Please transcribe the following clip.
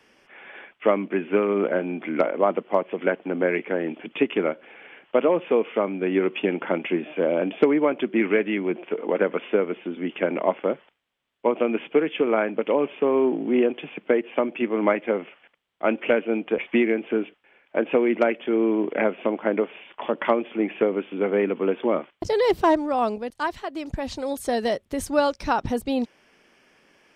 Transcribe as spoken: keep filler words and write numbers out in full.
from Brazil and other parts of Latin America in particular, but also from the European countries. Uh, and so we want to be ready with whatever services we can offer, both on the spiritual line, but also we anticipate some people might have unpleasant experiences, and so we'd like to have some kind of counseling services available as well. I don't know if I'm wrong, but I've had the impression also that this World Cup has been